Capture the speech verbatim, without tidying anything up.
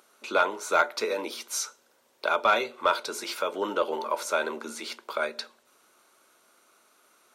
Lang sagte er nichts. Dabei machte sich Verwunderung auf seinem Gesicht breit.